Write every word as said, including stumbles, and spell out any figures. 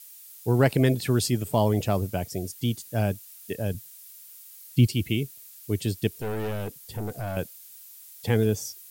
were recommended to receive the following childhood vaccines. D, uh, uh, D T P, which is diphtheria, ten, uh, tetanus,